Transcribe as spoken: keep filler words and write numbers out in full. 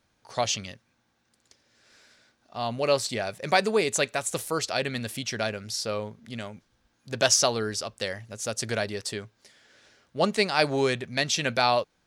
crushing it. Um, what else do you have? And by the way, it's like that's the first item in the featured items. So, you know, the best seller is up there. That's that's a good idea too. One thing I would mention about